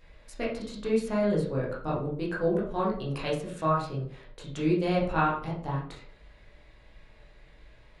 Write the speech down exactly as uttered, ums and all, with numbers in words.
expected to do sailors' work, but would be called upon, in case of fighting, to do their part at that.